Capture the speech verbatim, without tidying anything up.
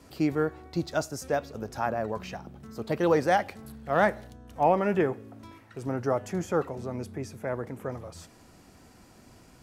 Kiever teach us the steps of the tie-dye workshop. So take it away, Zach. All right, all I'm gonna do is I'm gonna draw two circles on this piece of fabric in front of us.